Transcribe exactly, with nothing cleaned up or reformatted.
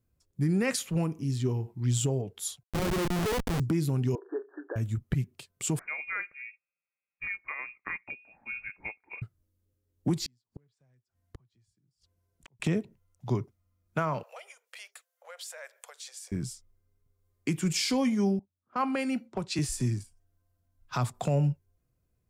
The next one is your results. Now, your result is based on the objective that you pick. So, which is website purchases. Okay, good. Now, when you pick website purchases, it would show you how many purchases have come